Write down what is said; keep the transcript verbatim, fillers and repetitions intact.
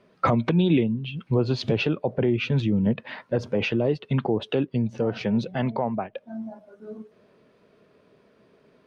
Company Linge was a special operations unit that specialized in coastal insertions and combat.